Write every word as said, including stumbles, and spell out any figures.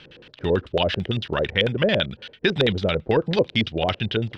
George Washington's right-hand man. His name is not important. Look, he's Washington's